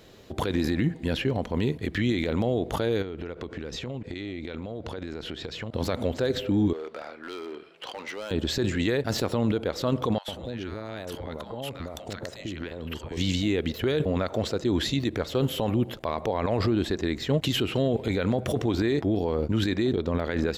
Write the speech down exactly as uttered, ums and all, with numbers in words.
Auprès des élus, bien sûr, en premier, et puis également auprès de la population et également auprès des associations, dans un contexte où euh, bah, le trente juin et le sept juillet, un certain nombre de personnes commenceront déjà à être en vacances, à contacter notre vivier habituel. On a constaté aussi des personnes, sans doute par rapport à l'enjeu de cette élection, qui se sont également proposées pour euh, nous aider dans la réalisation